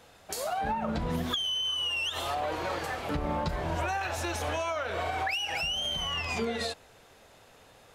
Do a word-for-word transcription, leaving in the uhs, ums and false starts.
Francis Warren!